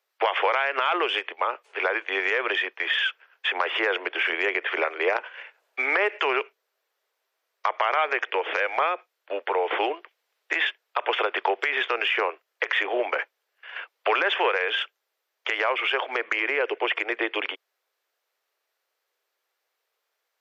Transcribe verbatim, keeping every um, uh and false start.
που αφορά ένα άλλο ζήτημα, δηλαδή τη διεύρυνση της συμμαχίας με τη Σουηδία και τη Φινλανδία, με το απαράδεκτο θέμα που προωθούν της αποστρατικοποίησης των νησιών. Εξηγούμε. Πολλές φορές, και για όσους έχουμε εμπειρία το πώς κινείται η τουρκική